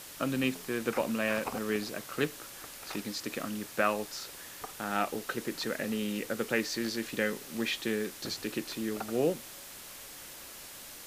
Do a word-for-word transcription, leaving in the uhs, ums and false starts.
underneath the, the bottom layer there is a clip, so you can stick it on your belt uh, or clip it to any other places if you don't wish to, to stick it to your wall.